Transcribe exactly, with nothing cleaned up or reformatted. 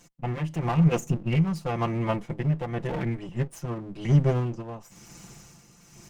Man möchte meinen, dass die Venus, weil man man verbindet damit ja irgendwie Hitze und Liebe und so was.